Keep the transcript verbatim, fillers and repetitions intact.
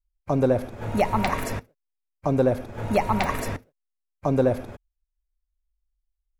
On the left. Yeah, on the left. On the left. Yeah, on the left. On the left.